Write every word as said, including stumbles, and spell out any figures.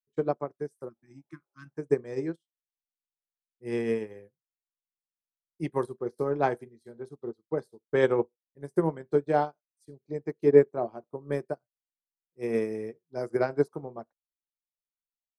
es la parte estratégica antes de medios. Eh, y por supuesto la definición de su presupuesto. Pero en este momento ya, si un cliente quiere trabajar con Meta, eh, las grandes como Mac